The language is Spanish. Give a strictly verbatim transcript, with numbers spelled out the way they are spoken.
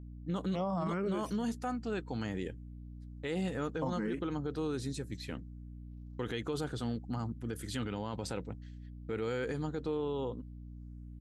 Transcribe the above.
No, no, no, no, ver, no, no es tanto de comedia. Es, es okay. una película más que todo de ciencia ficción. Porque hay cosas que son más de ficción que no van a pasar, pues. Pero es, es más que todo